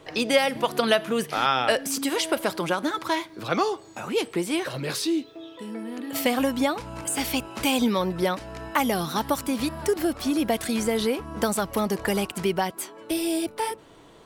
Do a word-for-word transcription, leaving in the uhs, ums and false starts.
Idéal pour tendre la pelouse. Ah. Euh, si tu veux, je peux faire ton jardin après. Vraiment? Ah oui, avec plaisir. Oh, merci. Faire le bien, ça fait tellement de bien. Alors, rapportez vite toutes vos piles et batteries usagées dans un point de collecte Bébat. Bébat.